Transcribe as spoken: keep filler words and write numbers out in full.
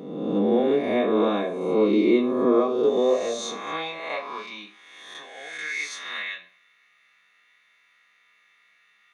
Home headline for the incorruptible and supreme equity to alter its plan.